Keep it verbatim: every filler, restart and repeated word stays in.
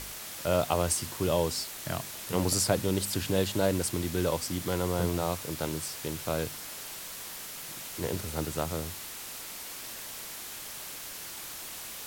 Äh, aber es sieht cool aus. Ja. Man muss es halt nur nicht zu schnell schneiden, dass man die Bilder auch sieht, meiner Meinung nach. Und dann ist es auf jeden Fall eine interessante Sache.